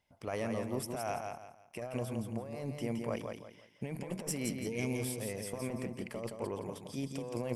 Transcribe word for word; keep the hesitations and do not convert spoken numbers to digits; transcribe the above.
playa nos gusta quedarnos un buen tiempo ahí. No importa si llegamos eh, sumamente picados por los mosquitos, no